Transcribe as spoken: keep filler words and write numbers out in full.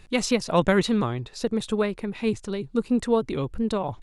Yes, yes, I'll bear it in mind, said Mister Wakeham hastily, looking toward the open door.